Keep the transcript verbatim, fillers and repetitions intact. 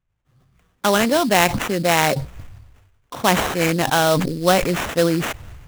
I want to go back to that question of what is Philly's